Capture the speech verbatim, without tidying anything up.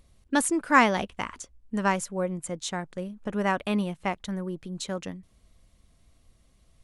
"Mustn't cry like that," the vice warden said sharply, but without any effect on the weeping children.